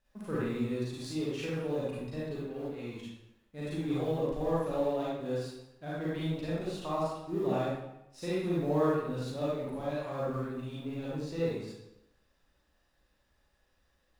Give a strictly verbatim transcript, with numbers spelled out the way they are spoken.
Comforting it is to see a cheerful and contented old age, and to behold a poor fellow like this, after being tempest-tossed through life, safely moored in the snug and quiet harbor in the evening of his days.